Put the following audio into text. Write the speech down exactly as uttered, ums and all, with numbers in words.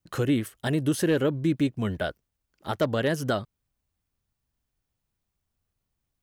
खरीफ आनी दुसरें रब्बी पीक म्हणटात. आतां बऱ्यांचदां